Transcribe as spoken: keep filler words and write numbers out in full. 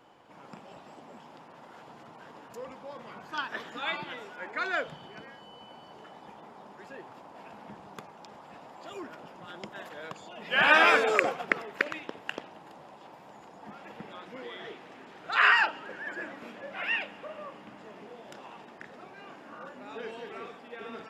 Go the ball, man. Outside. Outside. Hey, Callum. Who's he? Joel. Yes. Yes. Ah!